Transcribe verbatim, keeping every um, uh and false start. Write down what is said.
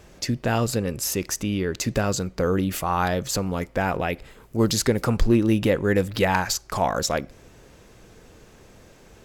two thousand sixty or two thousand thirty-five, something like that. Like, we're just going to completely get rid of gas cars. Like,